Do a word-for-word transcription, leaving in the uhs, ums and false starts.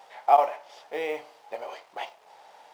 Ahora, eh, ya me voy, bye.